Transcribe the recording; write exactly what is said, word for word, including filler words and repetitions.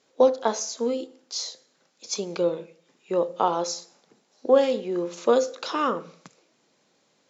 What a sweet eating girl you are where you first come.